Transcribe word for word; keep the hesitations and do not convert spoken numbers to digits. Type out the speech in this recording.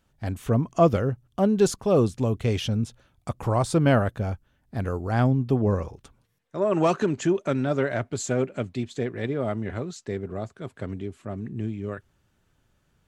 and from other, undisclosed locations across America and around the world. Hello and welcome to another episode of Deep State Radio. I'm your host, David Rothkopf, coming to you from New York.